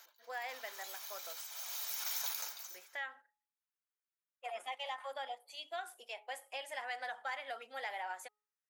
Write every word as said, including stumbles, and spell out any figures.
pueda él vender las fotos. ¿Viste? Que le saque la foto a los chicos y que después él se las venda a los padres, lo mismo la grabación.